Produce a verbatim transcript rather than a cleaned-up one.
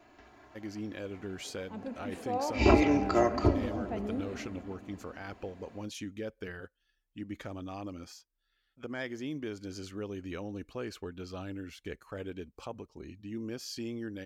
magazine editor said, I think some designers are enamored with the notion of working for Apple, but once you get there, you become anonymous. The magazine business is really the only place where designers get credited publicly. Do you miss seeing your name